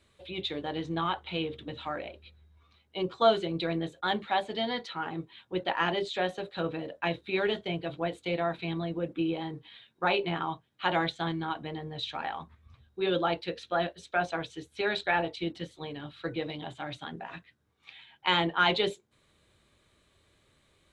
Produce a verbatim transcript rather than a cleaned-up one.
future that is not paved with heartache. In closing, during this unprecedented time with the added stress of COVID, I fear to think of what state our family would be in right now had our son not been in this trial. We would like to express our sincerest gratitude to Selena for giving us our son back. And I just